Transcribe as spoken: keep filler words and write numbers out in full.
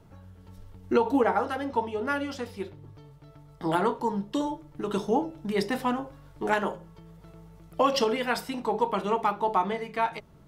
Locura, ganó también con Millonarios, es decir, ganó con todo lo que jugó. Di Stéfano ganó ocho ligas, cinco Copas de Europa, Copa América.